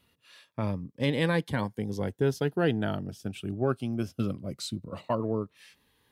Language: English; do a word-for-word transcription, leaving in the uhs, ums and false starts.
Um, and, and I count things like this. Like right now, I'm essentially working. This isn't like super hard work.